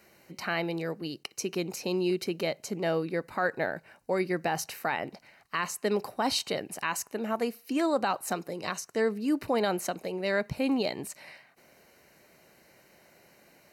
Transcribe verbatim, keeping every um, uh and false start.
time in your week to continue to get to know your partner or your best friend. Ask them questions. Ask them how they feel about something. Ask their viewpoint on something, their opinions.